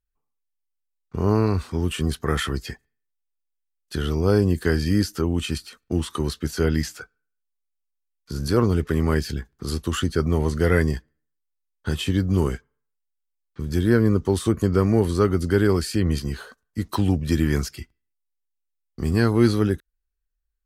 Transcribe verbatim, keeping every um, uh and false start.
О, лучше не спрашивайте. Тяжела и неказиста участь узкого специалиста. Сдернули, понимаете ли, затушить одно возгорание. Очередное. В деревне на полсотни домов за год сгорело семь из них, и клуб деревенский. Меня вызвали,